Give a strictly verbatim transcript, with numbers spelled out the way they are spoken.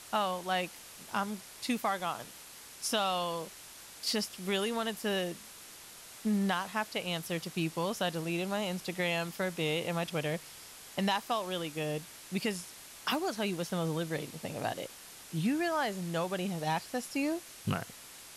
oh, like, I'm too far gone. So just really wanted to not have to answer to people. So I deleted my Instagram for a bit and my Twitter. And that felt really good because I will tell you what's the most liberating thing about it. You realize nobody has access to you. Right.